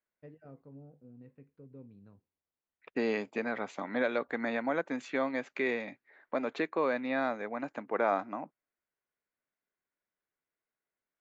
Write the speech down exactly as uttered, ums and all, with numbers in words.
ha llevado como un efecto dominó. Sí, tienes razón. Mira, lo que me llamó la atención es que, bueno, Checo venía de buenas temporadas, ¿no?